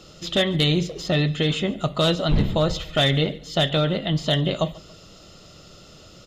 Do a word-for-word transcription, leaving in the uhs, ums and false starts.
Eastern Days celebration occurs on the first Friday, Saturday and Sunday of